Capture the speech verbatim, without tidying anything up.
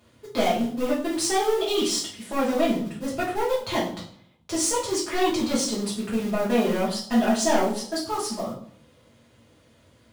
The day we have been sailing east before the wind with but one intent, to set as great a distance between Barbados and ourselves as possible.